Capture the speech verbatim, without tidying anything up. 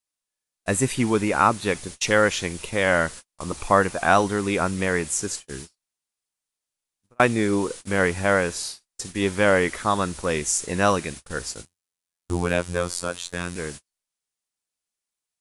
as if he were the object of cherishing care on the part of elderly unmarried sisters. But I knew Mary Harris to be a very commonplace, inelegant person, who would have no such standards.